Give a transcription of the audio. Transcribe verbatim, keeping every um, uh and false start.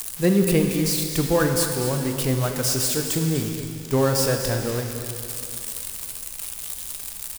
Then you came east to boarding school and became like a sister to me, Dora said tenderly.